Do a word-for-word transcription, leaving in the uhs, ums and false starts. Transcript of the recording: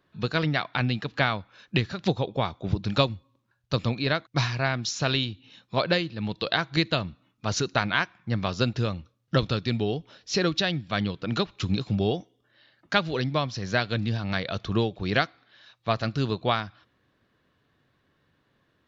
với các lãnh đạo an ninh cấp cao để khắc phục hậu quả của vụ tấn công. Tổng thống Iraq Barham Salih gọi đây là một tội ác ghê tởm và sự tàn ác nhằm vào dân thường, đồng thời tuyên bố sẽ đấu tranh và nhổ tận gốc chủ nghĩa khủng bố. Các vụ đánh bom xảy ra gần như hàng ngày ở thủ đô của Iraq. Vào tháng tư vừa qua,